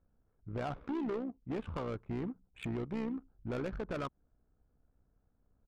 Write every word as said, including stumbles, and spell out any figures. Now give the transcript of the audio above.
ואפילו יש חרקים שיודעים ללכת על